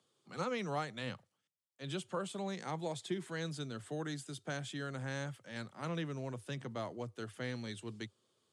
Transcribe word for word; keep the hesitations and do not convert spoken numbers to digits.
And I mean right now. And just personally, I've lost two friends in their forties this past year and a half, and I don't even want to think about what their families would be